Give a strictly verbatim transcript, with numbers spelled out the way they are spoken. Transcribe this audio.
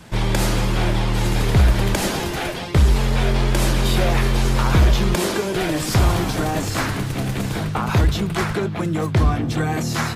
I heard you look good in a sundress. I heard you look good when you're undressed.